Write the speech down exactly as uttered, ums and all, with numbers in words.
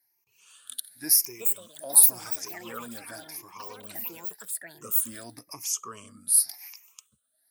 This stadium, this stadium also has a yearly event for Halloween, the Field of Screams. The Field of Screams.